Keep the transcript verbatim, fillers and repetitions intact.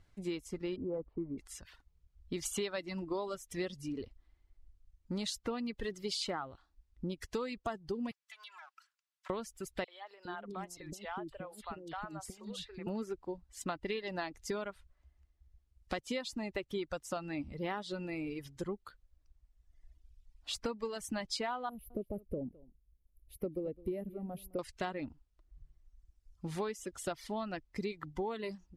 свидетелей и очевидцев. И все в один голос твердили: ничто не предвещало, никто и подумать-то не мог. Просто стояли на Арбате у театра, у фонтана, слушали музыку, смотрели на актеров. Потешные такие пацаны, ряженые, и вдруг... Что было сначала, что потом? Что было первым, а что вторым? Вой саксофона, крик боли,